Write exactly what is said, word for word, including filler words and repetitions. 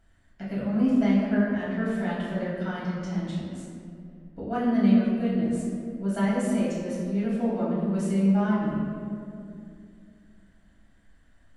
I could only thank her and her friend for their kind intentions. But what in the name of goodness was I to say to this beautiful woman who was sitting by me?